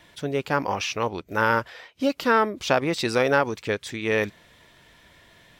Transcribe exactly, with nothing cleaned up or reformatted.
تون یکم آشنا بود. نه یکم شبیه چیزایی نبود که توی